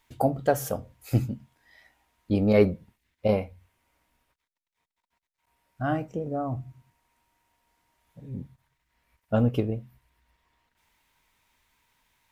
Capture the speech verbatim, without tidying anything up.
computação. E minha... É. Ai, que legal. Ano que vem.